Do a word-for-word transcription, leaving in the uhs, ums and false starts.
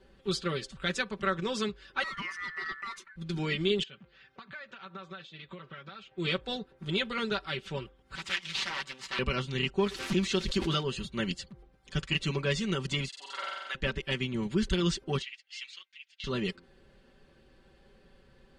устройств. Хотя по прогнозам они вдвое меньше. Пока это однозначный рекорд продаж у Apple вне бренда iPhone. Хотя еще один своеобразный рекорд им все-таки удалось установить. К открытию магазина в девять утра на Пятой авеню выстроилась очередь семьсот тридцать человек.